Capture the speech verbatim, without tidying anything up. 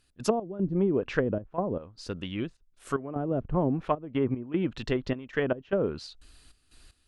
"It's all one to me what trade I follow," said the youth, "for when I left home, father gave me leave to take to any trade I chose."